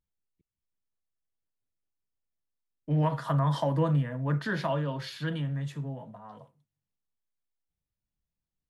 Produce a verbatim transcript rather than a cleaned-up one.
我可能好多年，我至少有十年没去过网吧了。